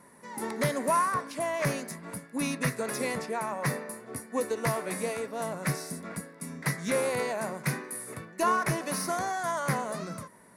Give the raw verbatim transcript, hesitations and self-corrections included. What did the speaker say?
Then why can't we be content, y'all, with the love he gave us? Yeah, God gave his son